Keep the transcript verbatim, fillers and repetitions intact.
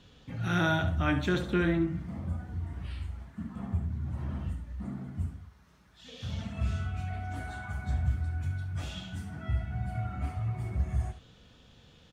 Uh, I'm just doing